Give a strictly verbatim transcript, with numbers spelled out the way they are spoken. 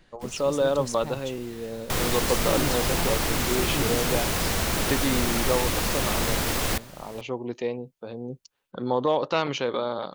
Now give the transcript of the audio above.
وان شاء الله يعرف بعدها يظبط بقى المذاكرة في الجيش يراجع يبتدي يدور اصلا على على شغل تاني، فاهمني؟ الموضوع وقتها مش هيبقى